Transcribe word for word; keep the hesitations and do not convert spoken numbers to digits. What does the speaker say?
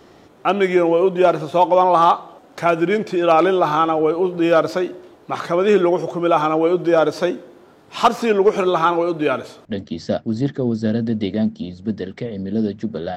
amnigiina way u diyaarisay soo qaban lahaa kaadiriintii ilaalin lahaana way u diyaarisay maxkamadihii lagu xukumi lahaana way u diyaarisay xabsigii lagu xiri lahaana way u diyaarisay dhankiisa wasiirka wasaaradda deegaanka iyo isbeddelka cimilada Jubbaland